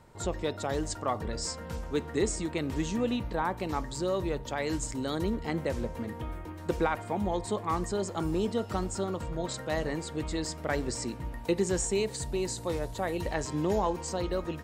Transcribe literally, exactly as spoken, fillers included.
of your child's progress. With this, you can visually track and observe your child's learning and development. The platform also answers a major concern of most parents, which is privacy. It is a safe space for your child, as no outsider will